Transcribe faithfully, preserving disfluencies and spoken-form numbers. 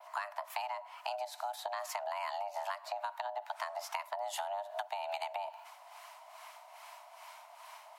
quarta-feira, em discurso na Assembleia Legislativa pelo deputado Stephanie Júnior, do P M D B.